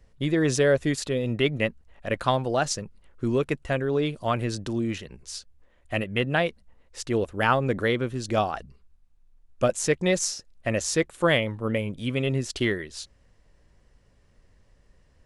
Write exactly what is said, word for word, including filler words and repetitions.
Neither is Zarathustra indignant at a convalescent who looketh tenderly on his delusions, and at midnight stealeth round the grave of his God. But sickness and a sick frame remain even in his tears.